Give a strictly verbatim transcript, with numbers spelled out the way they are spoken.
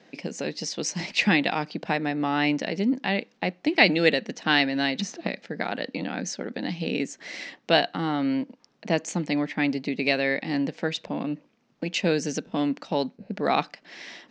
because I just was like trying to occupy my mind. I didn't, I, I think I knew it at the time, and I just, I forgot it. You know, I was sort of in a haze, but um, that's something we're trying to do together. And the first poem we chose is a poem called Brock